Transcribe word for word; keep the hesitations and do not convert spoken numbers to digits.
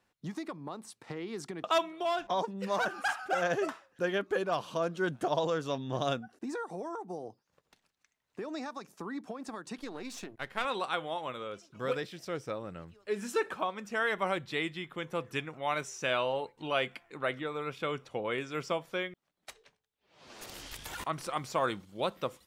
You think a month's pay is gonna- A month? A month's pay? They get paid a hundred dollars a month. These are horrible. They only have like three points of articulation. I kind of, I want one of those. Bro, what? They should start selling them. Is this a commentary about how J G Quintel didn't want to sell like regular show toys or something? I'm, I'm sorry, what the f-